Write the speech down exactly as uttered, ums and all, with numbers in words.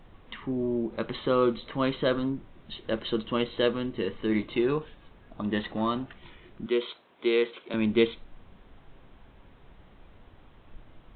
two episodes twenty-seven, episodes twenty-seven to thirty-two on disc one. Disc, disc, I mean disc